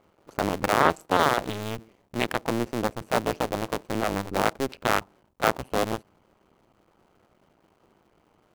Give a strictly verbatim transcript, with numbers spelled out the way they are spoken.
sam odrastao i nekako mislim da sam sad došla do nekog finalnog zaključka kako se odnos